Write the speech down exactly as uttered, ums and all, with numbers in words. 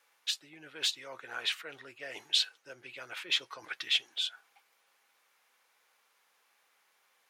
The university organised friendly games, then began official competitions.